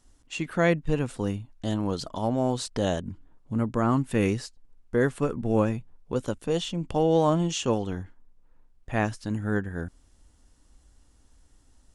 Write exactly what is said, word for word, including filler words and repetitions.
She cried pitifully and was almost dead when a brown-faced, barefoot boy with a fishing pole on his shoulder passed and heard her.